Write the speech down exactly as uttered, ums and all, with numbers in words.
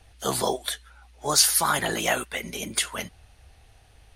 The vault was finally opened into an